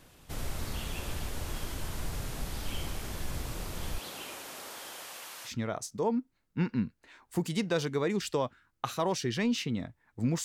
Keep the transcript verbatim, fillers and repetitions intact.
Лишний раз. Дом? М-м. Фукидид даже говорил, что о хорошей женщине в мужском